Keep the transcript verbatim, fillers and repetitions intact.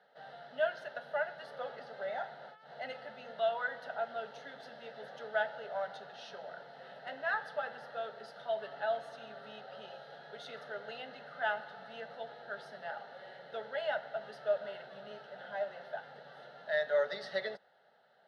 Notice that the front of this boat is a ramp, and it could be lowered to unload troops and vehicles directly onto the shore. And that's why this boat is called an L C V P, which stands for Landing Craft Vehicle Personnel. The ramp of this boat made it unique and highly effective. And are these Higgins